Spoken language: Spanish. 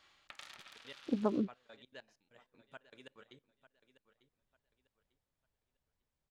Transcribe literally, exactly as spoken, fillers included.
Un par de vaquitas, un par de vaquitas por ahí.